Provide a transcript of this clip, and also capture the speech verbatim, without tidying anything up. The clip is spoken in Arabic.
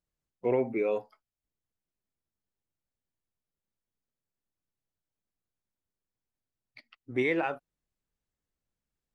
أوروبي اه. بيلعب